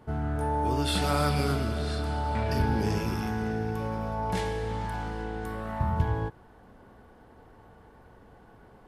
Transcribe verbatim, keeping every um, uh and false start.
Will the silence in me